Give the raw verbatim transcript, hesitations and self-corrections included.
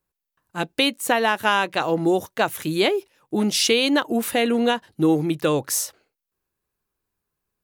Ein bisschen Regen am Morgen früh und schöne Aufhellungen nachmittags.